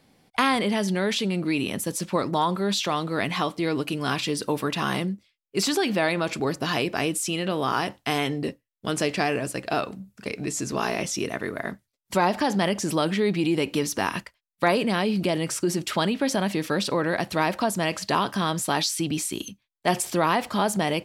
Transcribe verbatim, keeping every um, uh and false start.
And it has nourishing ingredients that support longer, stronger, and healthier looking lashes over time. It's just like very much worth the hype. I had seen it a lot. And once I tried it, I was like, oh, okay, this is why I see it everywhere. Thrive Causemetics is luxury beauty that gives back. Right now, you can get an exclusive twenty percent off your first order at thrivecausemetics.com slash CBC. That's Thrive Causemetics,